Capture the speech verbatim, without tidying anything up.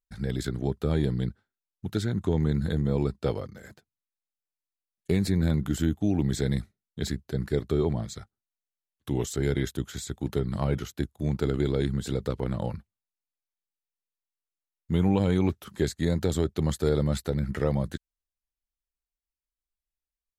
nelisen vuotta aiemmin, mutta sen koommin emme olleet tavanneet. Ensin hän kysyi kuulumiseni ja sitten kertoi omansa. Tuossa järjestyksessä, kuten aidosti kuuntelevilla ihmisillä tapana on. Minulla ei ollut keski-iän tasoittamasta elämästäni dramaattista.